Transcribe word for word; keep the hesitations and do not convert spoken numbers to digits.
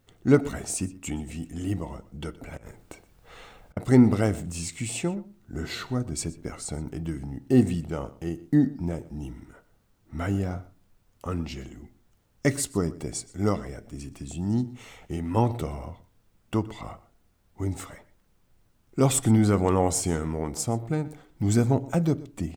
le principe d'une vie libre de plainte. Après une brève discussion, le choix de cette personne est devenu évident et unanime. Maya Angelou, ex-poétesse lauréate des États-Unis et mentor d'Oprah Winfrey. Lorsque nous avons lancé Un monde sans plainte, nous avons adopté